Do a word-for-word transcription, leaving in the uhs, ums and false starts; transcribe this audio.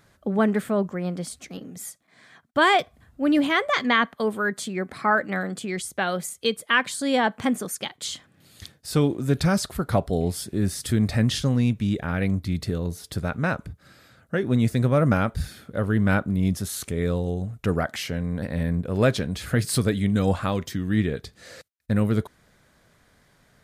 wonderful, grandest dreams. But when you hand that map over to your partner and to your spouse, it's actually a pencil sketch. So the task for couples is to intentionally be adding details to that map, right? When you think about a map, every map needs a scale, direction, and a legend, right? So that you know how to read it. And over the